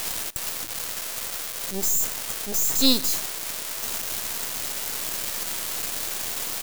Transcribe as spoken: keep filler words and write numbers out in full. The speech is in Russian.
мстить.